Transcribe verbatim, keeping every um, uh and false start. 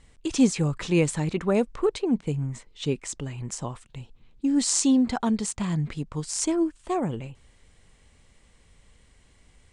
"It is your clear-sighted way of putting things," she explained softly. "You seem to understand people so thoroughly."